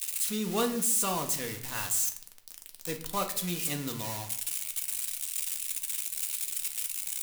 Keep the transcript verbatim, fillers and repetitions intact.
me one solitary pass. They plucked me in them all.